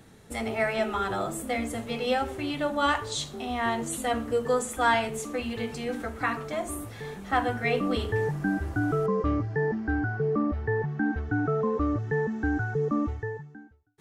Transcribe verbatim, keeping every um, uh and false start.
and area models. There's a video for you to watch and some Google Slides for you to do for practice. Have a great week.